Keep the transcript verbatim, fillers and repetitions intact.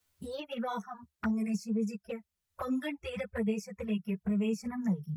ഈ വിവാഹം അങ്ങനെ ശിവജിക്ക് കൊങ്കൺ തീരപ്രദേശത്തിലേക്ക് പ്രവേശനം നൽകി.